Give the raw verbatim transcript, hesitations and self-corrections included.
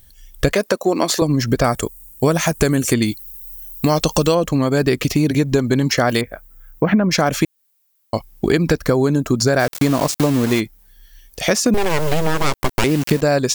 تكاد تكون أصلا مش بتاعته ولا حتى ملك ليه، معتقدات ومبادئ كتير جدا بنمشي عليها وإحنا مش عارفين وإمتى اتكونت واتزرعت فينا أصلا وليه. تحس إننا عاملين وضع طبيعي كده